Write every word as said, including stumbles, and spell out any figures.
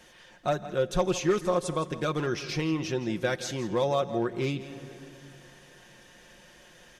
Uh, uh, tell us your thoughts about the governor's change in the vaccine rollout, more aid